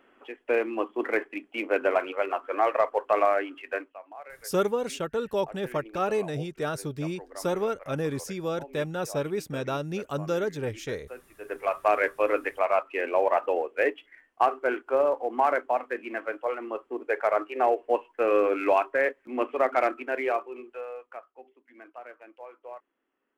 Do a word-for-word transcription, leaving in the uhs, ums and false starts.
aceste măsuri restrictive de la nivel național raportat la incidența mare. Server શટલકોકને ફટકારે નહીં ત્યાં સુધી server અને receiver તેમના સર્વિસ મેદાનની અંદર જ રહેશે. de deplasare fără declarație la ora douăzeci, astfel că o mare parte din eventuale măsuri de carantină au fost luate, măsura carantinării având ca scop suplimentar eventual doar